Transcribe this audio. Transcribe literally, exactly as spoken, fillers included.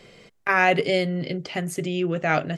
add in intensity without